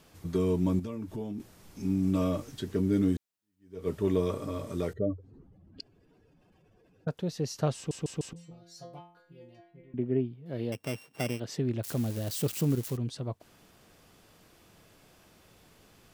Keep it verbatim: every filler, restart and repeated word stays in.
د مندن قوم نه چې کوم دینو د غټوله علاقه تاسو تاسو سبق یعنی اخیری ډیګری یا تاسو فارغ شوي لکه مزه څومره پورم سبق